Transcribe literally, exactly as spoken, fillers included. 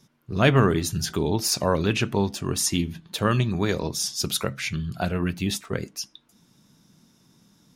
Libraries and schools are eligible to receive Turning Wheels subscription at a reduced rate.